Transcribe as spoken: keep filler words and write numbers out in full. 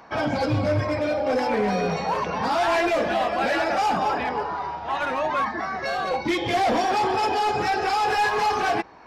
शादी करने की तरफ मजा नहीं आएगा। हाँ भाई लोग ठीक है हो